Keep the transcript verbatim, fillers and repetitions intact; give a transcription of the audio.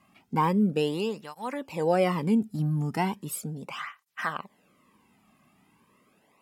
난 매일 영어를 배워야 하는 임무가 있습니다. 하.